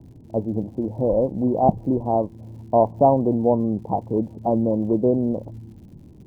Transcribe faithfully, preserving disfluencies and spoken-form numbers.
as you can see here, we actually have our sound in one package, and then within